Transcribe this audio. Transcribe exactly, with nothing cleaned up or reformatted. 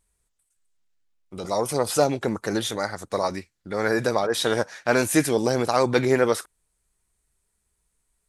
ده العروسه نفسها ممكن ما اتكلمش معاها في الطلعه دي، اللي هو انا ايه ده، معلش انا انا نسيت والله، متعود باجي هنا بس.